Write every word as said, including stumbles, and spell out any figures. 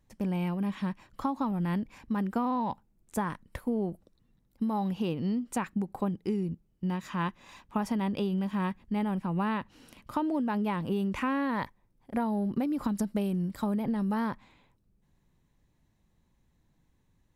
ไปแล้วนะคะข้อความเหล่านั้นมันก็จะถูกมองเห็นจากบุคคลอื่นนะคะเพราะฉะนั้นเองนะคะแน่นอนค่ะว่าข้อมูลบางอย่างเองถ้าเราไม่มีความจำเป็นเขาแนะนำว่า